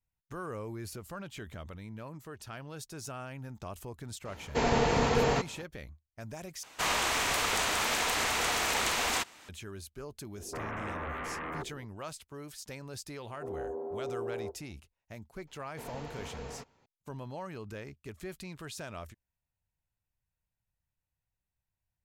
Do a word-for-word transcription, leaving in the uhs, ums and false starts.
Burrow is a furniture company known for timeless design and thoughtful construction. Free shipping, and that ex- furniture is built to withstand the elements, featuring rust-proof stainless steel hardware, weather-ready teak, and quick-dry foam cushions. For Memorial Day, get fifteen percent off your